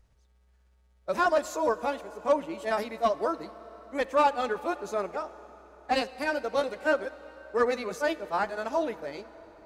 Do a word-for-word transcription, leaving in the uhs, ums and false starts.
Of how much sore punishment suppose ye shall he be thought worthy, who hath trodden under foot the Son of God, and hath counted the blood of the covenant, wherewith he was sanctified, and an holy thing,